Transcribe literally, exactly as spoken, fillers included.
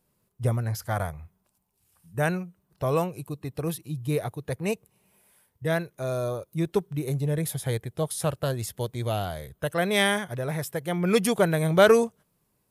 zaman yang sekarang. Dan tolong ikuti terus I G Aku Teknik dan uh, YouTube di Engineering Society Talk serta di Spotify. Tagline-nya adalah hashtag yang menuju kandang yang baru.